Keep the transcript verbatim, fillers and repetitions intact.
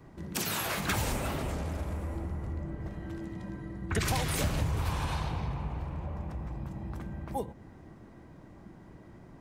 Repulsor. Oh.